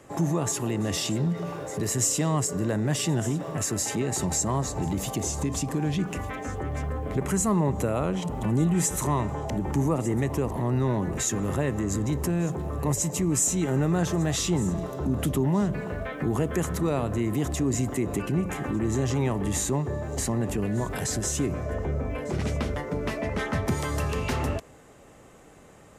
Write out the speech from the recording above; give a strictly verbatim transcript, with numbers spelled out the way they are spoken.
pouvoir sur les machines, de sa science de la machinerie associée à son sens de l'efficacité psychologique. Le présent montage, en illustrant le pouvoir des metteurs en ondes sur le rêve des auditeurs, constitue aussi un hommage aux machines, ou tout au moins au répertoire des virtuosités techniques où les ingénieurs du son sont naturellement associés.